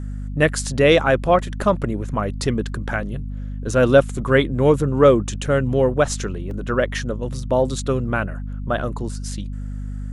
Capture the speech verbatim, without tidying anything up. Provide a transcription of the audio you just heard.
Next day I parted company with my timid companion, as I left the great northern road to turn more westerly in the direction of Osbaldistone Manor, my uncle's seat.